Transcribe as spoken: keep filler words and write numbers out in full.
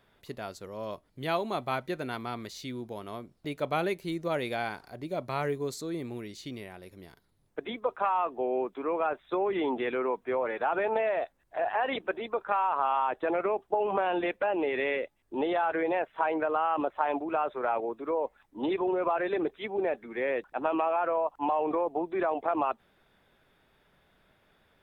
ဖြစ်တာဆိုတော့မြောက်ဥမှာဘာပြဿနာမှမရှိဘူးပေါ့နော်ဒီကဘာလက်ခီးသွားတွေကအဓိကဘာတွေကိုစိုးရင်မှုတွေရှိနေတာလေခင်ဗျပဋိပက္ခကိုသူတို့ကစိုးရင်ကြလို့တော့ပြောတယ်ဒါပေမဲ့အဲ့ဒီပဋိပက္ခဟာကျွန်တော်တို့ပုံမှန်လေပတ်နေတဲ့နေရာတွေနဲ့ဆိုင်သလားမဆိုင်ဘူးလားဆိုတာကိုသူတို့ညီပုံတွေဘာတွေလည်းမကြည့်ဘူးနဲ့တူတယ်အမှန်မှာကတော့မောင်တော်ဘူးတိတောင်ဖက်မှာ